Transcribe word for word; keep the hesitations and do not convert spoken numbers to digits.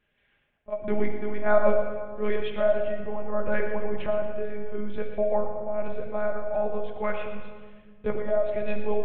Uh, do we do we have a really a strategy going to our day? What are we trying to do? Who's it for? Why does it matter? All those questions that we ask, and then we'll